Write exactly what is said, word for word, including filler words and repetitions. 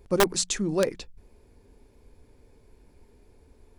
but it was too late.